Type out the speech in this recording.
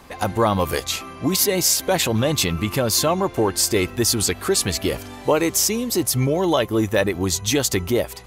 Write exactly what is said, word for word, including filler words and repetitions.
Abramovich. We say special mention because some reports state this was a Christmas gift, but it seems it's more likely that it was just a gift.